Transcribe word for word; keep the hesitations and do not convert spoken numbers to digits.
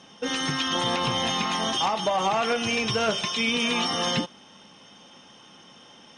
આ બહારની દસ્તી